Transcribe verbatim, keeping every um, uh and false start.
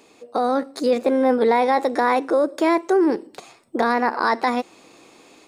और कीर्तन में बुलाएगा तो गाय को क्या तुम गाना आता है?